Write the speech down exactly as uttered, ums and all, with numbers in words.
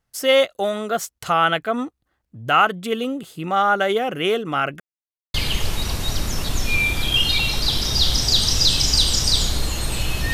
त्सेओङ्गस्थानकं Darjeeling हिमालयरेल्मार्गः